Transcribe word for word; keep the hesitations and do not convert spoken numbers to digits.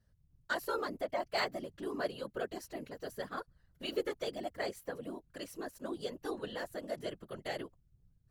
అసోమ్ అంతటా క్యాథలిక్లు మరియు ప్రొటెస్టంట్లతో సహా వివిధ తెగల క్రైస్తవులు క్రిస్మస్ను ఎంతో ఉల్లాసంగా జరుపుకుంటారు.